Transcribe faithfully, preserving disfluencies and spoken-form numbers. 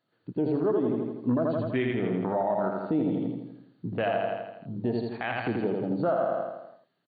But there's a really much bigger, broader theme that this passage opens up.